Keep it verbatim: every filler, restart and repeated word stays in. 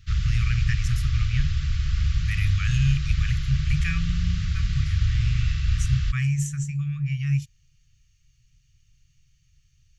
podido revitalizar su economía, pero igual, igual es complicado Camboya. Es un país así como que yo dije,